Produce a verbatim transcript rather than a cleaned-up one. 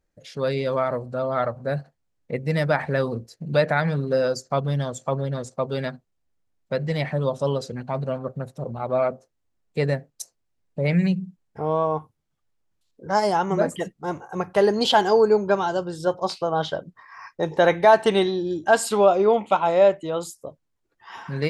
شوية وأعرف ده وأعرف ده. الدنيا بقى حلوت، بقيت عامل آه، صحاب هنا وصحاب هنا وصحاب هنا. فالدنيا حلوة، أخلص المحاضرة نروح نفطر مع بعض كده. فاهمني؟ اه. لا يا عم، ما بس تكل- ما ما تكلمنيش عن اول يوم جامعة ده بالذات اصلا، عشان انت رجعتني لأسوأ يوم في حياتي يا اسطى.